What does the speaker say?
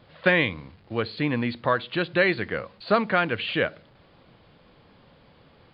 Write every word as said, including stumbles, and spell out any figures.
thing was seen in these parts just days ago. Some kind of ship.